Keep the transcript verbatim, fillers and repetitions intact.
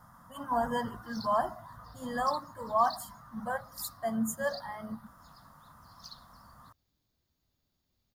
When was a little boy, he loved to watch Bud Spencer and